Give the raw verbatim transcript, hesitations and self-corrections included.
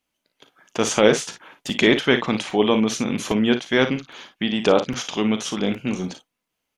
Das heißt, die Gateway-Controller müssen informiert werden, wie die Datenströme zu lenken sind.